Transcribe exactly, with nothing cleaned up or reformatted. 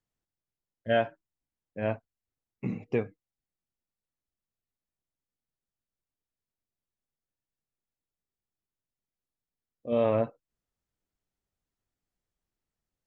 É, é. Tem- Aham.